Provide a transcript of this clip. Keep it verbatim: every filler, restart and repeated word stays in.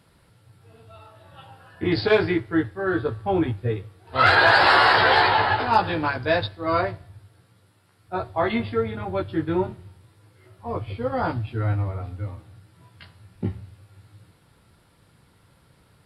He says he prefers a ponytail. I'll do my best, Roy. Uh, are you sure you know what you're doing? Oh, sure I'm sure I know what I'm doing.